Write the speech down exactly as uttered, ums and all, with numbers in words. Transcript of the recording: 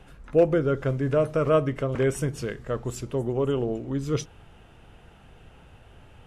pobjeda kandidata radikalne desnice, kako se to govorilo u izveštaju,